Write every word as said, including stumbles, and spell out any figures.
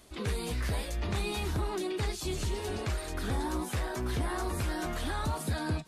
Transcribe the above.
Make me holding that you closer, closer, closer.